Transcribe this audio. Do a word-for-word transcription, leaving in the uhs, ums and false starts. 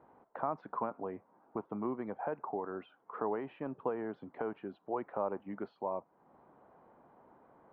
Consequently, with the moving of headquarters, Croatian players and coaches boycotted Yugoslav.